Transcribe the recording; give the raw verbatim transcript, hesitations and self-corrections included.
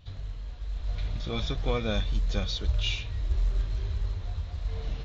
It's also called a heater switch.